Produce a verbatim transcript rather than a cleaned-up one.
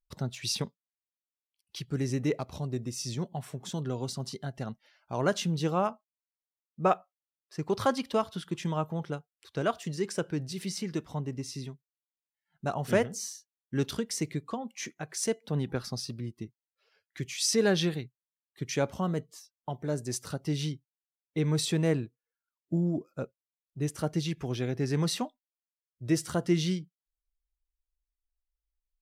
intuition qui peut les aider à prendre des décisions en fonction de leur ressenti interne. Alors là, tu me diras, bah, c'est contradictoire tout ce que tu me racontes là. Tout à l'heure, tu disais que ça peut être difficile de prendre des décisions. Bah, en mmh fait, le truc, c'est que quand tu acceptes ton hypersensibilité, que tu sais la gérer, que tu apprends à mettre en place des stratégies émotionnelles ou euh, des stratégies pour gérer tes émotions, des stratégies